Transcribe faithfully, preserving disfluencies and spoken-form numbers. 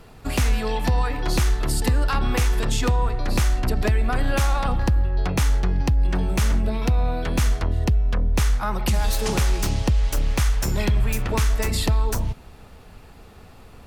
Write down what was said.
Hear your voice, but still I make the choice to bury my love in the moonlight. I'm a castaway, and reap what they sow.